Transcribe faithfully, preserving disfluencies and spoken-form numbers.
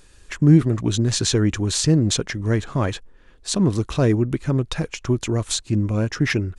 If movement was necessary to ascend such a great height, some of the clay would become attached to its rough skin by attrition,